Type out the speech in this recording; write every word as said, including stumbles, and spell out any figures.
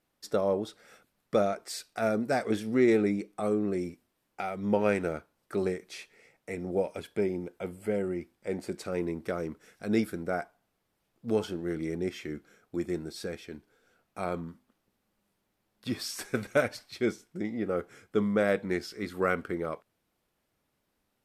styles, but um, that was really only a minor glitch in what has been a very entertaining game, and even that wasn't really an issue within the session. Um, just that's just, you know, the madness is ramping up.